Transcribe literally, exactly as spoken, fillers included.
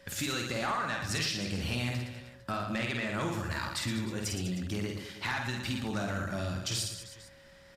feel like they are in that position. They can hand uh, Mega Man over now to a team and get it, have the people that are uh, just